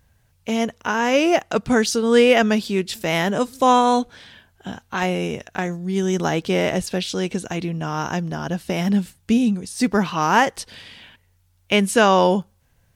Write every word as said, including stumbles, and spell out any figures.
And I personally am a huge fan of fall. Uh, I I really like it, especially because I do not, I'm not a fan of being super hot. And so